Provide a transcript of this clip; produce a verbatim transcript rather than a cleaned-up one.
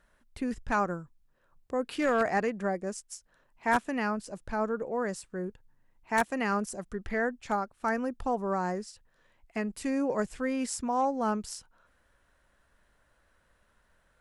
Tooth powder. Procure at a druggist's half an ounce of powdered orris root, half an ounce of prepared chalk finely pulverized, and two or three small lumps